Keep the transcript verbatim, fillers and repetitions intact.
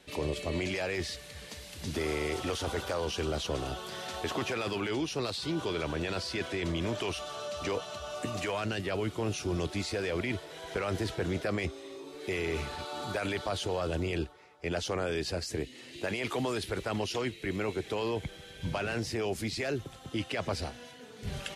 con los familiares de los afectados en la zona. Escuchen la W, son las cinco de la mañana, siete minutos. Yo, Joana, ya voy con su noticia de abrir, pero antes permítame eh, darle paso a Daniel en la zona de desastre. Daniel, ¿cómo despertamos hoy? Primero que todo, balance oficial y qué ha pasado.